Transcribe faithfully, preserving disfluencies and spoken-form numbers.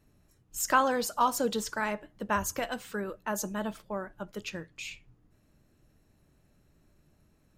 Scholars also describe the basket of fruit as a metaphor of the church.